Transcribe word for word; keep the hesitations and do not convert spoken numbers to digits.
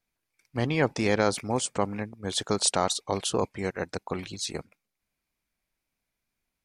Many of the era's most prominent musical stars also appeared at the Coliseum.